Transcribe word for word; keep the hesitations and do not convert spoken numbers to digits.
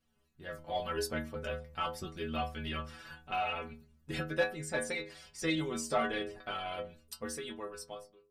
You have all my respect for that. Absolutely love Vanille. Um, yeah, but that being said, say say you were started, um, or say you were responsible.